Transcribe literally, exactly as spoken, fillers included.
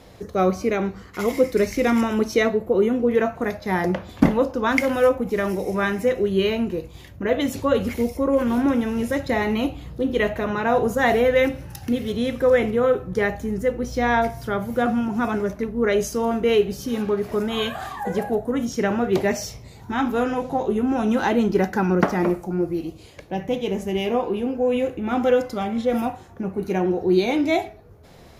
twawushyiramo, ahubwo turashyiramo mukeya kuko uyu nguyu urakora cyane. Ngo tubanzemo rero kugira ngo ubanze uyenge. Murabizi ko igikukuru ni umunyu mwiza cyane w'ingirakamaro. Uzarebe n'ibiribwa wenda iyo byatinze gushya, turavuga nk'abantu bategura isombe, ibishyimbo bikomeye, igikukuru gishyiramo bigashya. Impamvu rero nuko uyu munyu ari ingirakamaro cyane ku mubiri. Urategereza rero uyu nguyu, impamvu rero tubanjijemo no kugira ngo uyenge.